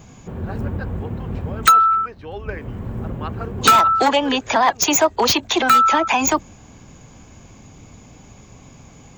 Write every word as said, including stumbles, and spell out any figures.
ড্রাইভারটা গত ছয় মাস জুড়ে জল দেয়নি আর মাথার উপর 약 오백 리터 시속 오십 킬로미터 단속